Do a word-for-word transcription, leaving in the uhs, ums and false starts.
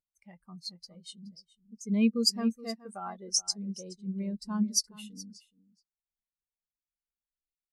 healthcare consultations. It enables healthcare providers to engage in real-time discussions